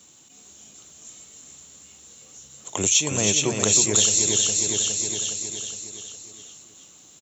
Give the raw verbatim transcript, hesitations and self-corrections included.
включи на ютуб кассирши